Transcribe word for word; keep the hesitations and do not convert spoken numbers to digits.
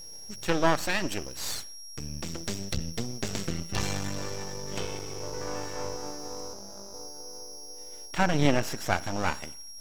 to Los Angeles.ท่านนักเรียนนักศึกษาทั้งหลาย